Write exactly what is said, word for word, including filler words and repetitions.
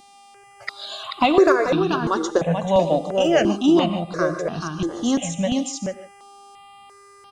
I would argue, I would argue much better global, global and, and local contrast enhancement